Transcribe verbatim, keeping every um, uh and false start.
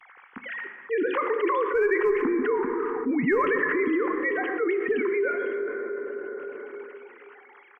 Federico quinto huyó al exilio en la provincia de Florida.